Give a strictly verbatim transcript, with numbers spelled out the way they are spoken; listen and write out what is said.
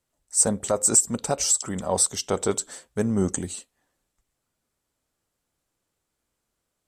Sein Platz ist mit Touchscreen ausgestattet, wenn möglich.